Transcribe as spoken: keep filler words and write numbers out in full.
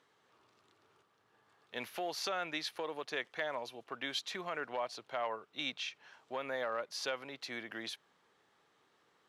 In full sun, these photovoltaic panels will produce two hundred watts of power each when they are at seventy-two degrees